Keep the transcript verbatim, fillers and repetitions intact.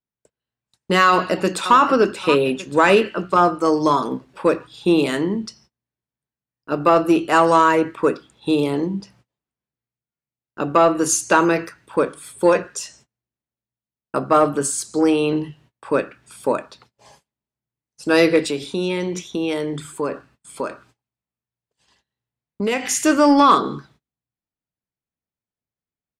Now, at the top of the page, right above the lung, put hand. Above the L I, put hand. Above the stomach, put foot. Above the spleen, put foot. So now you've got your hand, hand, foot, foot. Next to the lung,